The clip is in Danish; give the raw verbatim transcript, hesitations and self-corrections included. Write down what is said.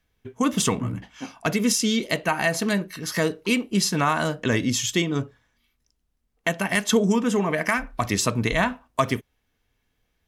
hovedpersonerne. Og det vil sige, at der er simpelthen skrevet ind i scenariet, eller i systemet, at der er to hovedpersoner hver gang, og det er sådan, det er, og det